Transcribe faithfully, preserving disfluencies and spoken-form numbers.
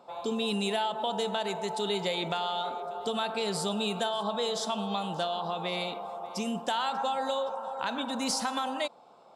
তুমি নিরাপদে বাড়িতে চলে যাইবা, তোমাকে জমি দেওয়া হবে, সম্মান দেওয়া হবে। চিন্তা করলো আমি যদি সামান্য